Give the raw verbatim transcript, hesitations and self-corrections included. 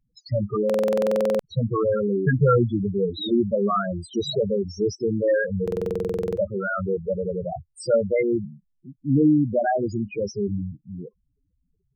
temporarily, temporarily, temporarily do the voice, leave the lines, just so they exist in there and they stuff around it, da da da da. So they knew that I was interested in